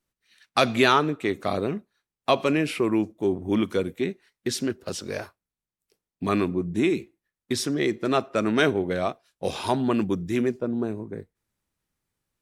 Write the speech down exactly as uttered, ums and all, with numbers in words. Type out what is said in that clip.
अज्ञान के कारण अपने स्वरूप को भूल करके इसमें फंस गया। मन बुद्धि इसमें इतना तन्मय हो गया और हम मन बुद्धि में तन्मय हो गए।